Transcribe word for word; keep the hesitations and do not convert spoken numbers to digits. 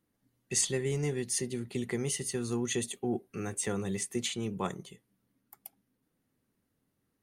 Після війни відсидів кілька місяців за участь у «націоналістичній банді».